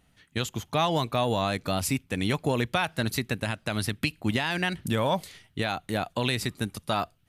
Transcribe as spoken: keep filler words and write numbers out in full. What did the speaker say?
joskus kauan kauan aikaa sitten, niin joku oli päättänyt sitten tehdä tämmöisen pikkujäynän. Joo. Ja, ja oli sitten tota,